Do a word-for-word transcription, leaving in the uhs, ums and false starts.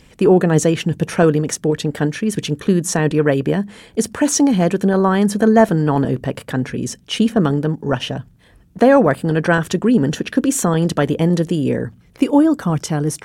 The Organisation of Petroleum Exporting Countries, which includes Saudi Arabia, is pressing ahead with an alliance with eleven non-OPEC countries, chief among them Russia. They are working on a draft agreement which could be signed by the end of the year. The oil cartel is